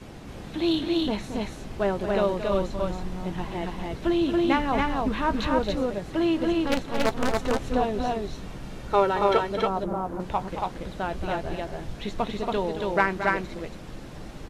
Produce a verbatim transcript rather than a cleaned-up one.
Flee, flee, yes, yes, wailed a gold voice in her head. Flee, flee, now, now, you have two of us. Flee, flee, this place still flows. Coraline, Coraline dropped the marble in pocket, pocket beside the other. She spotted the door, ran, ran to it.